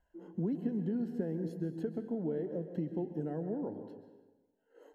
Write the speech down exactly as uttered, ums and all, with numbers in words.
We can do things the typical way of people in our world.